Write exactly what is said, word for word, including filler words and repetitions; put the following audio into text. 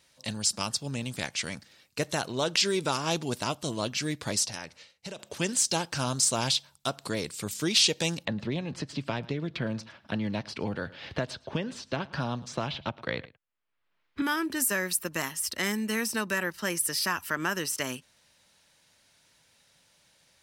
and responsible manufacturing. Get that luxury vibe without the luxury price tag. Hit up quince.com slash upgrade for free shipping and three sixty-five day returns on your next order. That's quince.com slash upgrade. Mom deserves the best, and there's no better place to shop for Mother's Day